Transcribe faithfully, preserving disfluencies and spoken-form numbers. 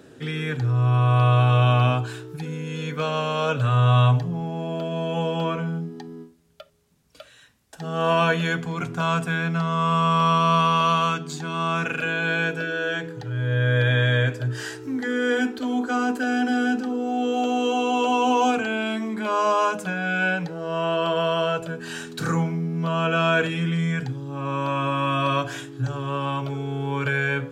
Lira, viva l'amor. Taie purtate naggiare decrete, che tu catene d'ore incatenate, trumma la rilira, l'amore